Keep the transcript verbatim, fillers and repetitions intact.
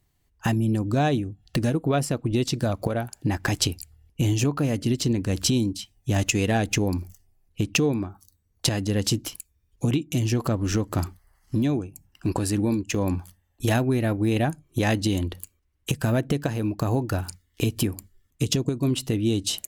amaino gaayo tigarikubaasa kugira eki gakora na kakye. Enjoka yagira ekiniga kingi yacwera aha kyoma. Ekyoma kyagira kiti, ori enjoka bujoka, nyowe nkozirwe omu kyoma. Yabwerabwera yagenda. Ekaba tekahemuka hoga etyo. Ekyokwega omu kitebyo eki